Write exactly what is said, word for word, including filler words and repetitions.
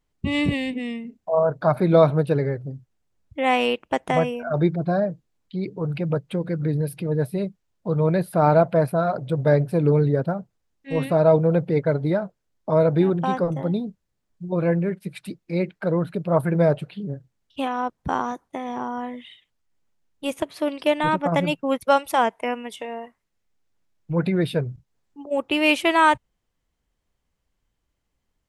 हम्म हम्म हम्म। और काफी लॉस में चले गए थे। राइट, पता बट है। अभी पता है कि उनके बच्चों के बिजनेस की वजह से उन्होंने सारा पैसा जो बैंक से लोन लिया था वो हम्म। सारा उन्होंने पे कर दिया। और अभी क्या उनकी बात है। Company four hundred sixty eight crore के प्रॉफिट में आ चुकी है। क्या बात है यार। ये सब सुन के ये ना तो पता काफी नहीं गूज बम्स आते हैं मुझे। मोटिवेशन। मोटिवेशन आ